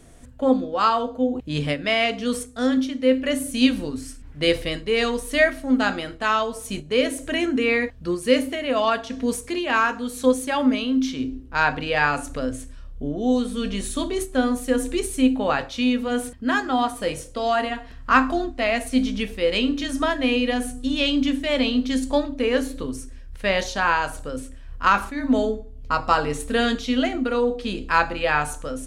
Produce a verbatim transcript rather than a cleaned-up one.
como álcool e remédios antidepressivos. Defendeu ser fundamental se desprender dos estereótipos criados socialmente, abre aspas, o uso de substâncias psicoativas na nossa história acontece de diferentes maneiras e em diferentes contextos, fecha aspas, afirmou. A palestrante lembrou que, abre aspas,